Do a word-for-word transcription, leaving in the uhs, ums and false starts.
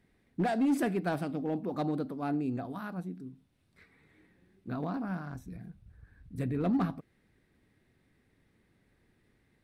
Nggak bisa kita satu kelompok kamu tetap wani, nggak waras itu, nggak waras ya. Jadi lemah.